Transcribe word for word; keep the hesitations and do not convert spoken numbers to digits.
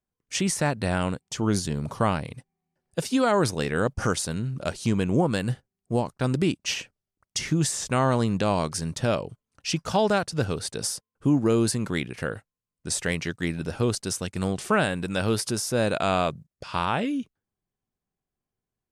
She sat down to resume crying. A few hours later, a person, a human woman, walked on the beach, two snarling dogs in tow. She called out to the hostess, who rose and greeted her. The stranger greeted the hostess like an old friend, and the hostess said, uh, hi?